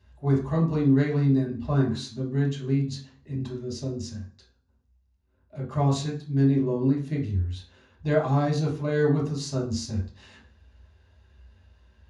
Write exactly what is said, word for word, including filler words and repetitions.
With crumpling railing and planks, the bridge leads into the sunset. Across it, many lonely figures, their eyes aflare with the sunset.